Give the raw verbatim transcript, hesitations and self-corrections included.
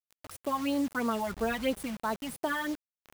coming from our projects in Pakistan.